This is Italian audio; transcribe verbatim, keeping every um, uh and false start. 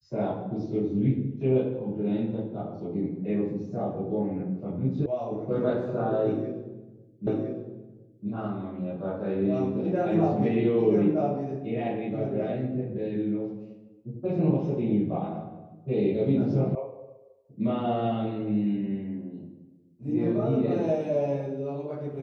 sta questo switch completamente a caso, che ero fissato con Fabrizio Wow, e poi io passai io di mamma mia, passai wow, cioè, alle inarrivabile, superiori, inarrivabile, era arrivato inarrivabile. veramente bello. E poi sono passati in Nirvana, ok, capito? Sono- Ma mm, ti devo Nirvana non dire, è la roba che